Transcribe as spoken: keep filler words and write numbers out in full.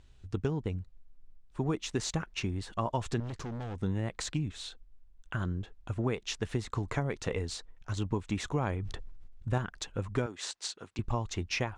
the building, for which the statues are often little more than an excuse, and of which the physical character is, as above described, that of ghosts of departed chefs.